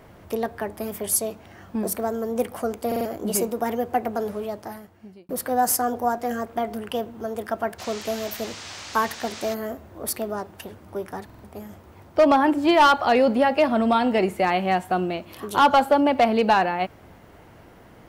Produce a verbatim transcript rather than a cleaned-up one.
तिलक करते हैं फिर से, उसके बाद मंदिर खोलते हैं, जैसे दोपहर में पट बंद हो जाता है। उसके बाद शाम को आते हैं, हाथ पैर धुल के मंदिर का पट खोलते हैं, फिर पाठ करते हैं, उसके बाद फिर कोई कार्य करते हैं। तो महंत जी, आप अयोध्या के हनुमानगढ़ी से आए हैं असम में, आप असम में पहली बार आए,